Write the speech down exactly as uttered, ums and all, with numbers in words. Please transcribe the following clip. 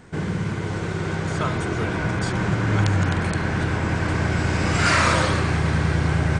Sounds brilliant.